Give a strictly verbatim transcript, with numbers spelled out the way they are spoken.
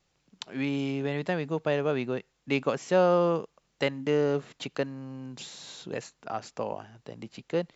we when every time we go Paya-Lebar we go they got sell tender chicken west uh store ah tender chicken